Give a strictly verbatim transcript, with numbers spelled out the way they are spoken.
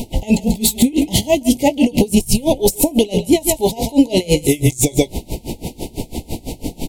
un groupuscule radical de l'opposition au sein de la diaspora congolaise. Exactement.